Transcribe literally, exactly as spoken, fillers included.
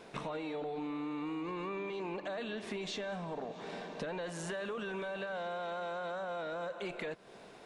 خير من ألف شهر تنزل الملائكة